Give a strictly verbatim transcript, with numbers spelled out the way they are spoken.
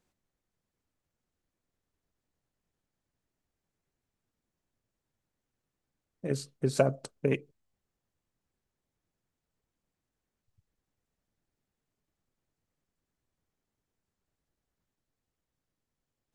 Es exacto. Sí.